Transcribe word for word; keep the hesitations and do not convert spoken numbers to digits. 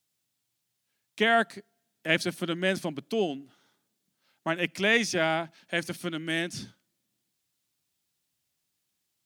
Kerk heeft een fundament van beton, maar een ecclesia heeft een fundament